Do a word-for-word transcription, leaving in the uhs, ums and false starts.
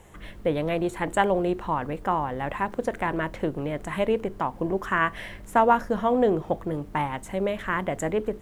เดี๋ยวยังไงดิฉันจะลงรีพอร์ตไว้ก่อนแล้วถ้าผู้จัดการมาถึงเนี่ยจะให้รีบติดต่อคุณลูกค้าทราบว่าคือห้องหนึ่งหกหนึ่งแปดใช่ไหมคะเดี๋ยวจะรีบติด